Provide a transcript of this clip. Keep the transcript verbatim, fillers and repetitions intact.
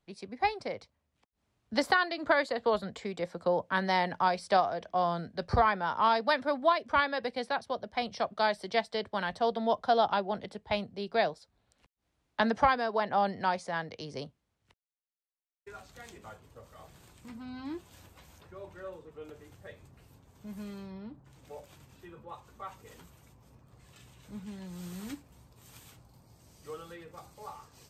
to be painted. The sanding process wasn't too difficult, and then I started on the primer. I went for a white primer because that's what the paint shop guys suggested when I told them what colour I wanted to paint the grills. And the primer went on nice and easy. See that Scania badge you took off? Mm-hmm. Your grills are going to be pink. Mm-hmm. But see the black backing? Mm-hmm. You want to leave that black?